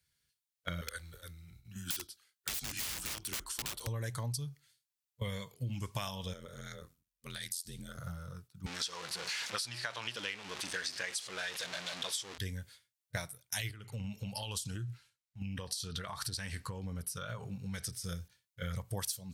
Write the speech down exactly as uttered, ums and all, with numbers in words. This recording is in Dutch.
Uh, en, en nu is het er is nu heel veel druk vanuit allerlei kanten uh, om bepaalde uh, beleidsdingen uh, te doen en zo. En dat is niet, gaat dan niet alleen om dat diversiteitsbeleid en, en, en dat soort dingen. Het gaat eigenlijk om, om alles nu. Omdat ze erachter zijn gekomen met, uh, om, om met het uh, rapport van